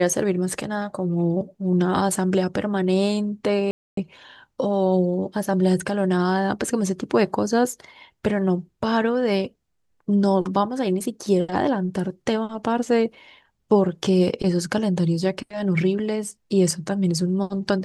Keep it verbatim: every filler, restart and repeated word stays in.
a servir más que nada como una asamblea permanente o asamblea escalonada, pues como ese tipo de cosas, pero no paro de, no vamos a ir ni siquiera a adelantar tema, parce, porque esos calendarios ya quedan horribles y eso también es un montón